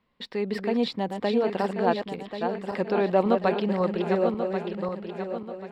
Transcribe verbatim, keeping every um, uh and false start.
что я бесконечно отстаю от разгадки, которая давно покинула пределы.